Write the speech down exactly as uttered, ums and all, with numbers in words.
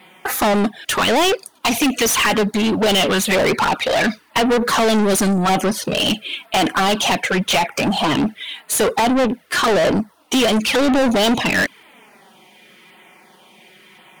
from Twilight. I think this had to be when it was very popular. Edward Cullen was in love with me, and I kept rejecting him. So Edward Cullen, the unkillable vampire,